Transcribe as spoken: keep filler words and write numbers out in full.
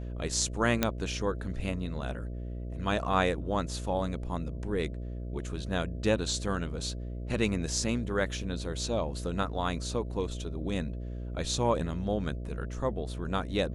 I sprang up the short companion ladder, and my eye at once falling upon the brig, which was now dead astern of us, heading in the same direction as ourselves, though not lying so close to the wind, I saw in a moment that our troubles were not yet